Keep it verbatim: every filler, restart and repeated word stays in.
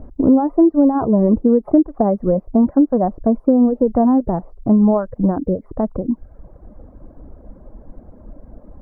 When lessons were not learned, he would sympathize with and comfort us by saying we had done our best and more could not be expected.